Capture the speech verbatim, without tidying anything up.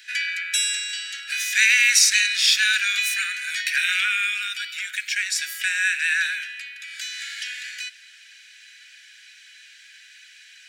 Face in shadow from the counter, but you can trace a fair.